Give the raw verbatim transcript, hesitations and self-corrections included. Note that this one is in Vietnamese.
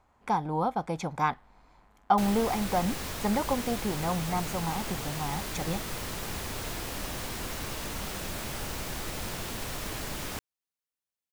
cả lúa và cây trồng cạn. Ông Lưu Anh Tuấn, giám đốc công ty thủy nông Nam Sông Mã, tỉnh Thanh Hóa cho biết.